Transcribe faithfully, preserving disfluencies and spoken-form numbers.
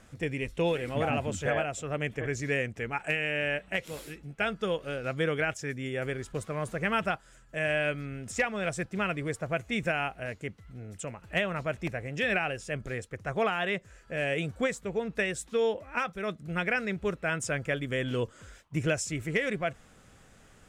direttore, ma ora la posso certo. chiamare assolutamente presidente. Ma eh, ecco, intanto eh, davvero grazie di aver risposto alla nostra chiamata. Eh, siamo nella settimana di questa partita eh, che insomma è una partita che in generale è sempre spettacolare. Eh, in questo contesto ha però una grande importanza anche a livello di classifica. Io ripart-